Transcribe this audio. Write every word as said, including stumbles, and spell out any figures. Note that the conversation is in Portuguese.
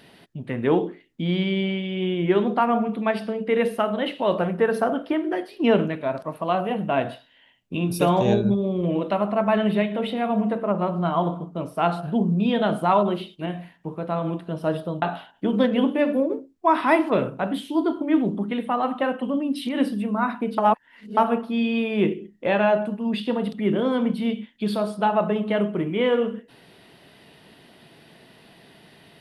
entendeu? E eu não estava muito mais tão interessado na escola, eu estava interessado que ia me dar dinheiro, né, cara, para falar a verdade. Com Então, certeza. eu estava trabalhando já, então eu chegava muito atrasado na aula por cansaço, dormia nas aulas, né, porque eu estava muito cansado de tanto. E o Danilo pegou um- uma raiva absurda comigo, porque ele falava que era tudo mentira, isso de marketing, falava falava que era tudo esquema de pirâmide, que só se dava bem que era o primeiro,